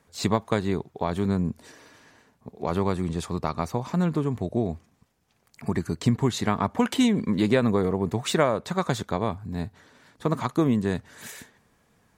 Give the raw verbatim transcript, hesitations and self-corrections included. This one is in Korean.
집 앞까지 와주는 와줘가지고 이제 저도 나가서 하늘도 좀 보고 우리 그 김폴 씨랑 아 폴킴 얘기하는 거예요. 여러분도 혹시나 착각하실까봐. 네, 저는 가끔 이제